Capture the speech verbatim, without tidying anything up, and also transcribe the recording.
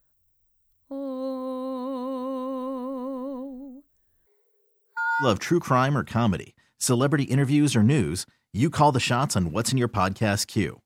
Oh. Love true crime or comedy, celebrity interviews or news? You call the shots on what's in your podcast queue.